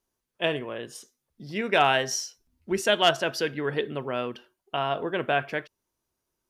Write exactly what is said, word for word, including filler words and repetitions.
Anyways, you guys, we said last episode you were hitting the road. Uh, we're going to backtrack.